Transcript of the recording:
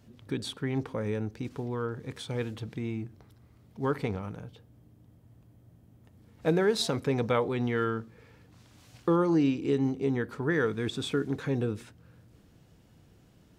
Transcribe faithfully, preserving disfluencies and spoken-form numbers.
good screenplay, and people were excited to be working on it. And there is something about when you're early in, in your career, there's a certain kind of